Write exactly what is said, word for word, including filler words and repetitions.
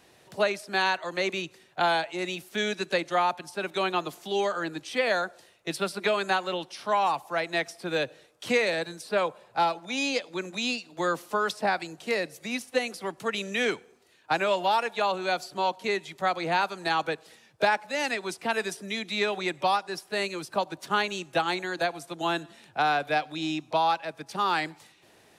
placemat or maybe uh, any food that they drop, instead of going on the floor or in the chair, it's supposed to go in that little trough right next to the kid. And so uh, we, when we were first having kids, these things were pretty new. I know a lot of y'all who have small kids, you probably have them now, but back then it was kind of this new deal. We had bought this thing. It was called the Tiny Diner. That was the one uh, that we bought at the time.